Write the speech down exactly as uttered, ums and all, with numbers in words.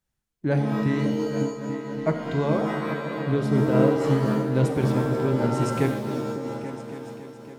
La gente actuaba, los soldados y las personas, los nazis que